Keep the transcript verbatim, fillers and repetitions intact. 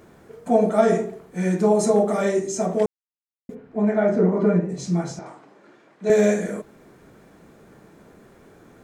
今回、えー、同窓会サポートお願いすることにしました。で